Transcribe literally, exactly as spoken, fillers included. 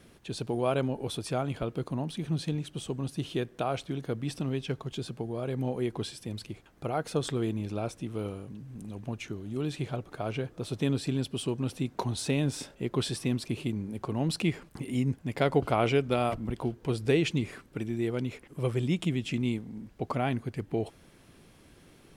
Če se pogovarjamo o socialnih ali pa ekonomskih nosilnih sposobnostih, je ta številka bistveno večja, kot če se pogovarjamo o ekosistemskih. Praksa v Sloveniji, zlasti v na območju Julijskih Alp, kaže, da so te nosilne sposobnosti konsens ekosistemskih in ekonomskih in nekako kaže, da rekel, po zdajšnjih predvidevanjih v veliki večini pokrajin, kot je Poh,